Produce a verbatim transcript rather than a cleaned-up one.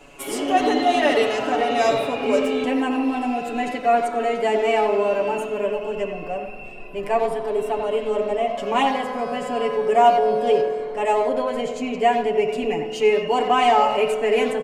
Și toate tăierile care le-au făcut. Cel mai mult mă mulțumește că alți colegi de-ai mei au rămas fără locuri de muncă, din cauza că li s-a mărit normele și mai ales profesorii cu gradul întâi, care au avut douăzeci și cinci de ani de vechime și vorba aia experiență.